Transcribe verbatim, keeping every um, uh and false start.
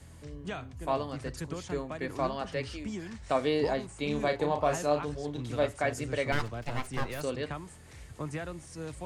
Ja, falam até discussão, falam até que talvez a gente tem, vai ter uma parcela do mundo que vai ficar desempregado.